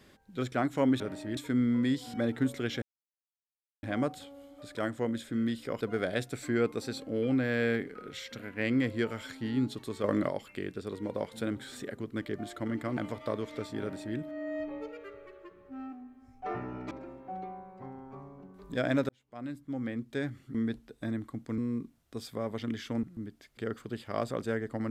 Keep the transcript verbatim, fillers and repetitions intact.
Das Klangforum ist, das ist für mich meine künstlerische Heimat. Das Klangforum ist für mich auch der Beweis dafür, dass es ohne strenge Hierarchien sozusagen auch geht. Also dass man da auch zu einem sehr guten Ergebnis kommen kann, einfach dadurch, dass jeder das will. Ja, einer der spannendsten Momente mit einem Komponisten, das war wahrscheinlich schon mit Georg Friedrich Haas, als er gekommen